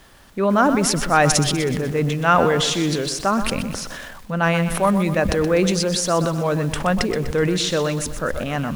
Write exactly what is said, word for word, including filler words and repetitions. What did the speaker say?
You will not be surprised to hear that they do not wear shoes or stockings when I inform you that their wages are seldom more than twenty or thirty shillings per annum.